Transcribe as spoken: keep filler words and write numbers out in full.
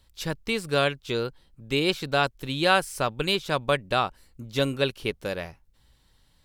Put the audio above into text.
छत्तीसगढ़ च देश दा त्रीया सभनें शा बड्डा जंगल खेतर ऐ।